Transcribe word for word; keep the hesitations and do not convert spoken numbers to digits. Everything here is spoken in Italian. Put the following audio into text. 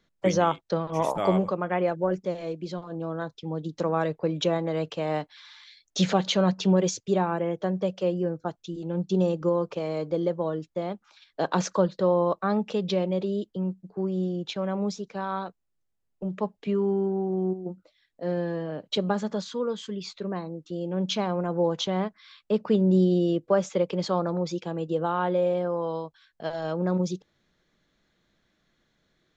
Quindi Esatto, ci o stava. comunque magari a volte hai bisogno un attimo di trovare quel genere che ti faccia un attimo respirare, tant'è che io infatti non ti nego che delle volte eh, ascolto anche generi in cui c'è una musica un po' più, eh, cioè basata solo sugli strumenti, non c'è una voce e quindi può essere, che ne so, una musica medievale o eh, una musica